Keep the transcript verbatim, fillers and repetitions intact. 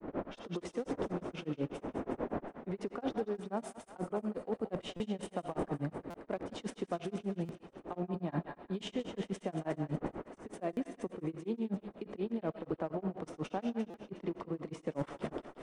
чтобы все сложно пожалеть. Ведь у каждого из нас огромный опыт общения с собаками, практически пожизненный, а у меня еще и профессиональный, специалист по поведению и тренера по бытовому послушанию и трюковой дрессировке.